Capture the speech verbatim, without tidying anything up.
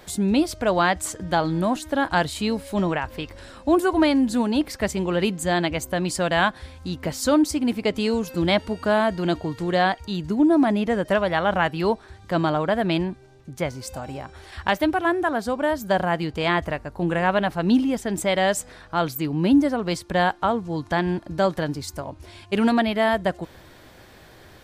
més preuats del nostre arxiu fonogràfic. Uns documents únics que singularitzen aquesta emissora i que són significatius d'una època, d'una cultura i d'una manera de treballar la ràdio que, malauradament, ja és història. Estem parlant de les obres de radioteatre que congregaven a famílies senceres els diumenges al vespre al voltant del transistor. Era una manera de...